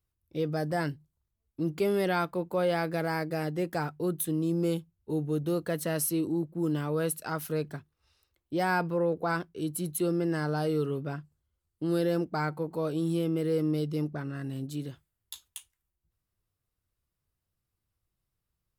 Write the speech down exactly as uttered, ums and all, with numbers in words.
Ibadan, nke nwere akụkọ ya gara aga dịka otu n'ime obodo kachasị ukwuu na West Africa, ya bụrụkwa etiti omenala Yoruba, nwere mkpa akụkọ ihe mere eme dị mkpa na Naịjirịa.